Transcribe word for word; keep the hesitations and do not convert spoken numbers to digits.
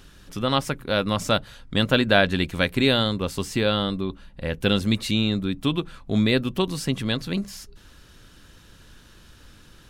Tudo a nossa, a nossa mentalidade ali que vai criando, associando, é, transmitindo e tudo. O medo, todos os sentimentos vêm...